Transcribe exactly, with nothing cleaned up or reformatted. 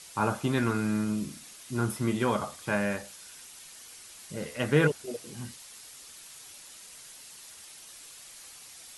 alla fine non, non si migliora. Cioè, è, è vero che